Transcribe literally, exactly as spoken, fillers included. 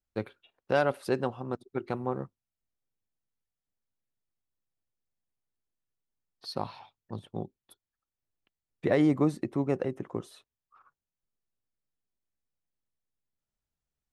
فاكر. تعرف سيدنا محمد سافر كام مرة؟ صح مظبوط. في أي جزء توجد آية الكرسي؟